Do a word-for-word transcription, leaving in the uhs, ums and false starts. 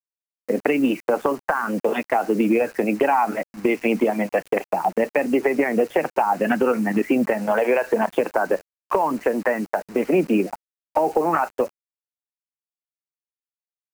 è prevista soltanto nel caso di violazioni grave definitivamente accertate, e per definitivamente accertate naturalmente si intendono le violazioni accertate con sentenza definitiva o con un atto